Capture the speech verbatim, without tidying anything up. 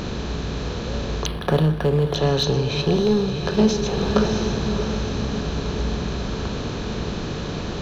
Короткометражный фильм кастинг.